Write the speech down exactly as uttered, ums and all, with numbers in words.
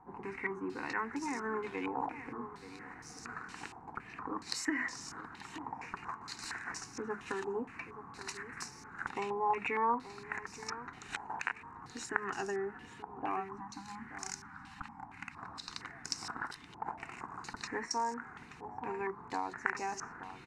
looking crazy, but I don't think I ever made a video of him. Oops. There's a Furby. Bang that I drew. There's some other dogs. This one, those are dogs, I guess.